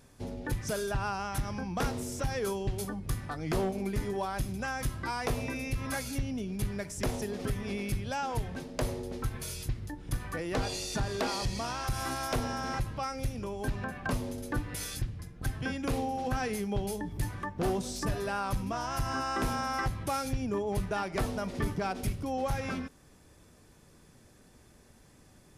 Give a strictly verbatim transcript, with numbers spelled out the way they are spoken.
Salamat sa'yo, ang iyong liwanag ay nagnining, nagsisilbing ilaw. Kaya't salamat, Panginoon, pinuhay mo. O salamat, Panginoon, dagat ng pigati ko ay